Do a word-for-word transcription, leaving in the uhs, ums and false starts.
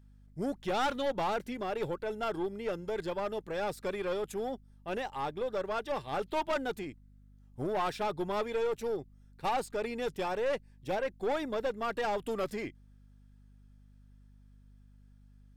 હું ક્યારનો બહારથી મારી હોટલના રૂમની અંદર જવાનો પ્રયાસ કરી રહ્યો છું અને આગલો દરવાજો હાલતો પણ નથી! હું આશા ગુમાવી રહ્યો છું, ખાસ કરીને ત્યારે જ્યારે કોઈ મદદ માટે આવતું નથી.